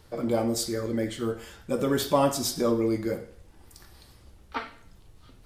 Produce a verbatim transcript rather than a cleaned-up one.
Up and down the scale to make sure that the response is still really good.